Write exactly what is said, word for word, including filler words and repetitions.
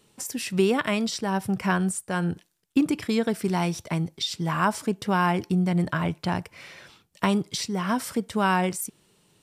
du schwer einschlafen kannst, dann integriere vielleicht ein Schlafritual in deinen Alltag. Ein Schlafritual